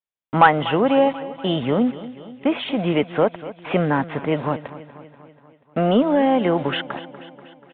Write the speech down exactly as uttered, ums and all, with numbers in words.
Маньчжурия, июнь тысяча девятьсот семнадцатый год. Милая Любушка,